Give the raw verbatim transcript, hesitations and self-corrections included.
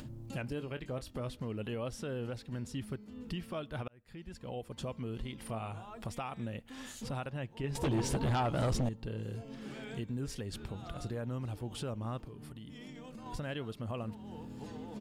Jamen, det er et rigtig godt spørgsmål, og det er også, hvad skal man sige, for de folk, der har været kritiske over for topmødet helt fra, fra starten af, så har den her gæsteliste, det har været sådan et, øh, et nedslagspunkt. Altså, det er noget, man har fokuseret meget på, fordi sådan er det jo, hvis man holder en